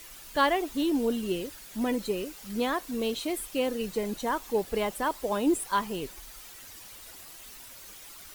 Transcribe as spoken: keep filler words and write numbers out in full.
कारण ही मूल्ये म्हणजे ज्ञात मेशेस स्केर रिजनच्या कोपऱ्याचा पॉइंट्स आहेत.